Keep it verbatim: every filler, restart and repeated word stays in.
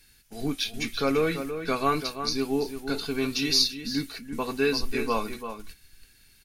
Route du Caloy, quarante, zéro quatre-vingt-dix, Luc, Bardez et Vargues.